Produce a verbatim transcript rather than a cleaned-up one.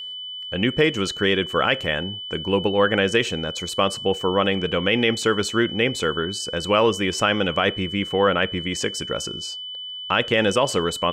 A new page was created for I CANN, the global organization that's responsible for running the domain name service root name servers, as well as the assignment of I P v four and I P v six addresses. I CANN is also responsible